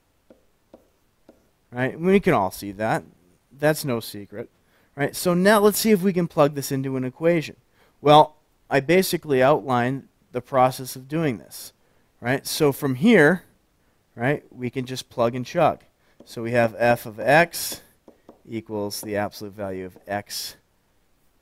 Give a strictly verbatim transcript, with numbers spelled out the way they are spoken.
Right? We can all see that. That's no secret. Right? So now let's see if we can plug this into an equation. Well, I basically outlined the process of doing this. Right? So from here, right, we can just plug and chug. So we have f of x equals the absolute value of x